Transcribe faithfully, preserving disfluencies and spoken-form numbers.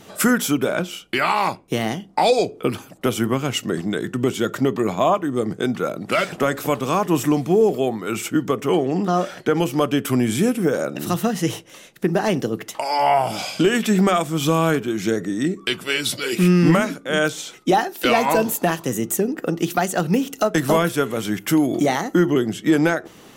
Fühlst du das? Ja. Ja? Au. Das überrascht mich nicht. Du bist ja knüppelhart überm Hintern. Das? Dein Quadratus lumborum ist hyperton. Frau, der muss mal detonisiert werden. Frau Voss, ich, ich bin beeindruckt. Oh. Leg dich mal auf die Seite, Jackie. Ich weiß nicht. Hm. Mach es. Ja, vielleicht ja. sonst nach der Sitzung. Und ich weiß auch nicht, ob... Ich ob weiß ja, was ich tue. Ja? Übrigens, ihr Nacken.